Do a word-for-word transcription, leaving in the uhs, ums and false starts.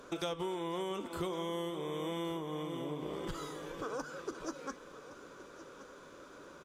قبول کن